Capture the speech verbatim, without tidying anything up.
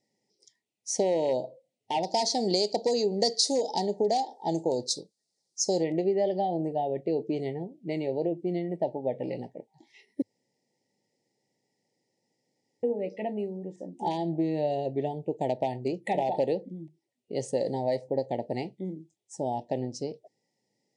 So అవకాశం లేకపోయి ఉండొచ్చు అని కూడా అనుకోవచ్చు. సో రెండు విధాలుగా ఉంది కాబట్టి ఒపీనియన్, నేను ఎవరి ఒపీనియన్ని తప్పు పట్టలేను అక్కడ. ఎక్కడ మీ ఊరు? బిలాంగ్ టు కడప అండి, ప్రాపర్. ఎస్, నా వైఫ్ కూడా కడపనే. సో అక్కడ నుంచే